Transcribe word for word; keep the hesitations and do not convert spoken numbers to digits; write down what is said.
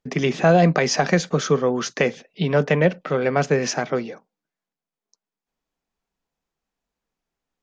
Utilizada en paisajes por su robustez y no tener problemas de desarrollo.